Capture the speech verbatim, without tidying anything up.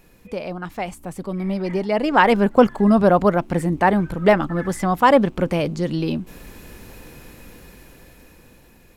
È una festa, secondo me, vederli arrivare. Per qualcuno però può rappresentare un problema. Come possiamo fare per proteggerli?